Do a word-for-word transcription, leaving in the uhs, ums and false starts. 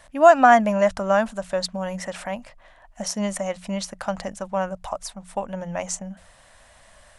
"You won't mind being left alone for the first morning," said Frank, as soon as they had finished the contents of one of the pots from Fortnum and Mason.